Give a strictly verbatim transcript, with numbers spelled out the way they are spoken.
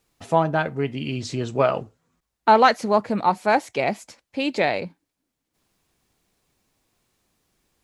I find that really easy as well. I'd like to welcome our first guest, P J.